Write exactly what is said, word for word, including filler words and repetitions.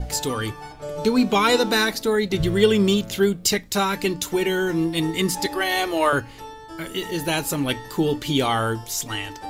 Backstory. Do we buy the backstory? Did you really meet through TikTok and Twitter and, and Instagram, or is that some like cool P R slant?